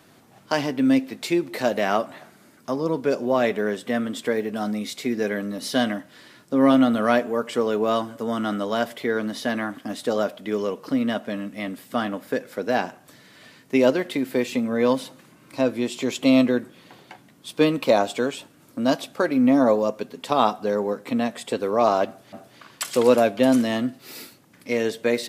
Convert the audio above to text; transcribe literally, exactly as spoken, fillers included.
I had to make the tube cutout a little bit wider as demonstrated on these two that are in the center. The one on the right works really well. The one on the left here in the center, I still have to do a little cleanup and, and final fit for that. The other two fishing reels have just your standard spin casters, and that's pretty narrow up at the top there where it connects to the rod. So what I've done then is basically